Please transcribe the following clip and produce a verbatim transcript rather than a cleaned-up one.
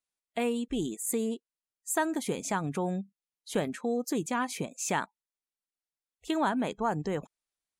A、B、C 三个选项中选出最佳选项。听完每段对话，